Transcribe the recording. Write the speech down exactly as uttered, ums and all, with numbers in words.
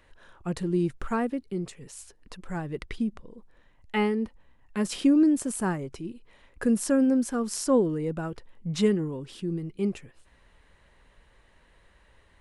are to leave private interests to private people, and, as human society, concern themselves solely about general human interests.